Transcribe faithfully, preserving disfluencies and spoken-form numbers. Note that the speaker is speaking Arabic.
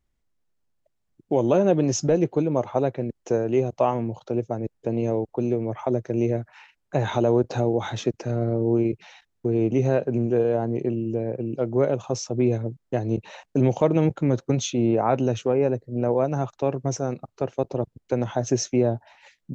والله أنا بالنسبة لي كل مرحلة كانت ليها طعم مختلف عن التانية، وكل مرحلة كان ليها حلاوتها ووحشتها و... وليها ال... يعني ال... الأجواء الخاصة بيها. يعني المقارنة ممكن ما تكونش عادلة شوية، لكن لو أنا هختار مثلا أكتر فترة كنت أنا حاسس فيها